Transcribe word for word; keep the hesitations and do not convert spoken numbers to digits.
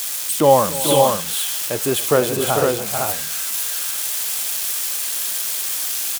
storms, storms at this present time.